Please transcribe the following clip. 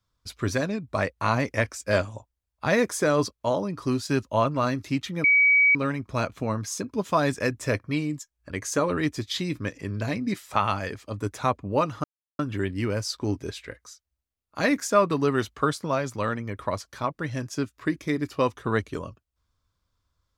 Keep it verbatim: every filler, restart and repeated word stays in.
is presented by I X L. I X L's all-inclusive online teaching and learning platform simplifies edtech needs and accelerates achievement in ninety-five of the top one hundred U S school districts. I X L delivers personalized learning across a comprehensive pre-K through twelve curriculum.